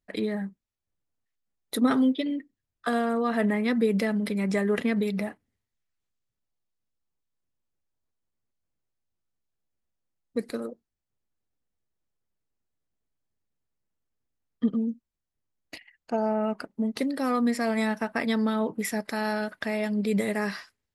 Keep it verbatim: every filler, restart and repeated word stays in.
Iya, cuma mungkin eh, wahananya beda, mungkin ya jalurnya beda. Betul. Mm-mm. Eh, ke- mungkin kalau misalnya kakaknya mau wisata kayak yang di daerah